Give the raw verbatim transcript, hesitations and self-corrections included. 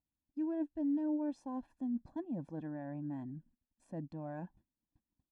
"You would have been no worse off than plenty of literary men," said Dora.